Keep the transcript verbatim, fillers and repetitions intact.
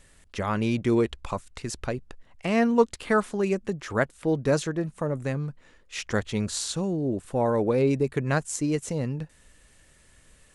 Johnny Dooit puffed his pipe and looked carefully at the dreadful desert in front of them, stretching so far away they could not see its end.